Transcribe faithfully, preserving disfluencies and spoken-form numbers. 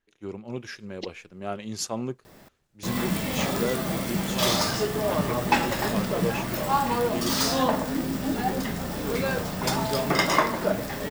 bekliyorum. Onu düşünmeye başladım. Yani insanlık bizim bu ilişkiler, arkadaşlar,